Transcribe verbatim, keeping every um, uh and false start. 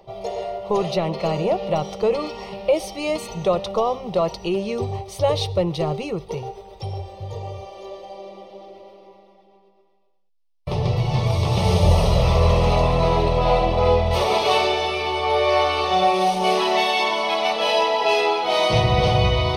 ਹੋਰ ਜਾਣਕਾਰੀਆਂ ਪ੍ਰਾਪਤ ਕਰੋ S B S dot com dot A you slash Punjabi ਉੱਤੇ।